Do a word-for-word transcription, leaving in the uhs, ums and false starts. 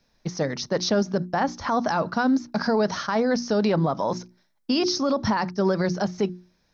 research that shows the best health outcomes occur with higher sodium levels. Each little pack delivers a significant